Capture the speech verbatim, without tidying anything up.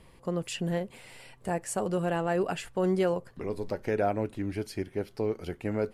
konočné, tak sa odohrávajú až v pondelok. Bylo to také dáno tím, že církev to, řekněme,